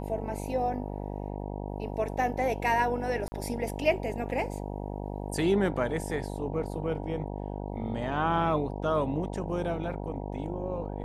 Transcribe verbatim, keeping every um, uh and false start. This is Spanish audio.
información importante de cada uno de los posibles clientes, ¿no crees? Sí, me parece súper, súper bien. Me ha gustado mucho poder hablar contigo